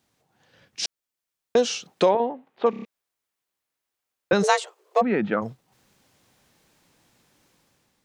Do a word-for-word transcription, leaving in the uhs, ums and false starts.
Czujesz to, co ten zaś powiedział?